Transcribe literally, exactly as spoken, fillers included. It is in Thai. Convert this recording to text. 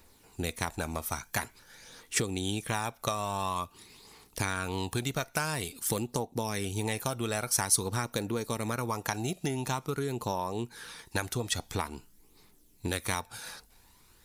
นะครับนำมาฝากกันช่วงนี้ครับก็ทางพื้นที่ภาคใต้ฝนตกบ่อยยังไงก็ดูแลรักษาสุขภาพกันด้วยก็ระมัดระวังกันนิดนึงครับเรื่องของน้ำท่วมฉับพลันนะครับ